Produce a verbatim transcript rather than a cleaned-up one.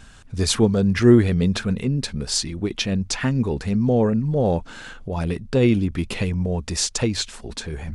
This woman drew him into an intimacy which entangled him more and more, while it daily became more distasteful to him.